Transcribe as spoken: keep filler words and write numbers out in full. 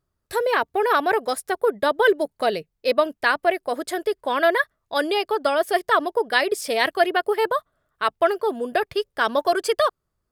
ପ୍ରଥମେ ଆପଣ ଆମର ଗସ୍ତକୁ ଡବଲ୍ ବୁକ୍ କଲେ, ଏବଂ ତା'ପରେ କହୁଛନ୍ତି କ'ଣ ନା ଅନ୍ୟ ଏକ ଦଳ ସହିତ ଆମକୁ ଗାଇଡ୍ ସେୟାର୍ କରିବାକୁ ହେବ। ଆପଣଙ୍କ ମୁଣ୍ଡ ଠିକ୍ କାମ କରୁଛି ତ?